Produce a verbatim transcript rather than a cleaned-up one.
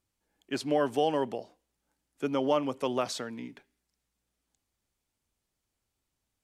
is more vulnerable than the one with the lesser need.